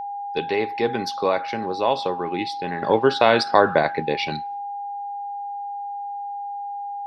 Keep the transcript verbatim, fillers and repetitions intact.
The Dave Gibbons collection was also released in an oversized hardback edition.